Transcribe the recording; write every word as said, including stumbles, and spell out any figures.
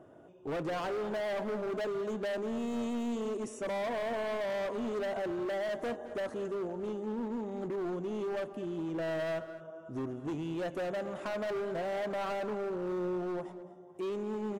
وجعلناه هدى لبني إسرائيل ألا تتخذوا من دوني وكيلا ذرية من حملنا مع نوح إن